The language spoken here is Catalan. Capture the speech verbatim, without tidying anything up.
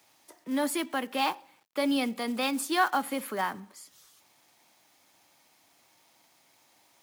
no sé per què, tenien tendència a fer flams.